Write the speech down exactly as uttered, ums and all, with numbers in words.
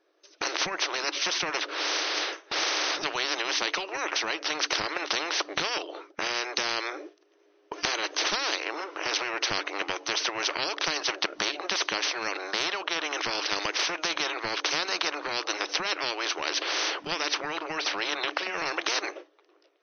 unfortunately, that's just sort of the way the news cycle works, right? Things come and things go. And um, at a time, as we were talking about this, there was all kinds of debate and discussion around NATO getting involved. How much should they get involved? Can they get involved? And the threat always was, well, that's World War Three and nuclear Armageddon.